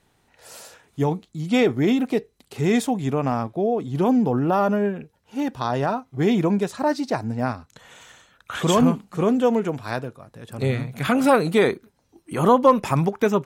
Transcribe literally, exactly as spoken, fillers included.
이게 왜 이렇게 계속 일어나고 이런 논란을 해봐야 왜 이런 게 사라지지 않느냐. 그렇죠. 그런 그런 점을 좀 봐야 될 것 같아요. 저는. 네, 항상 이게 여러 번 반복돼서